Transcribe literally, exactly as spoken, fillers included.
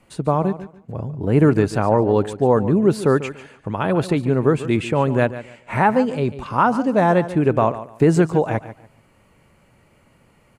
about it? Well, later this hour, we'll explore new research from Iowa State University showing that having a positive attitude about physical activity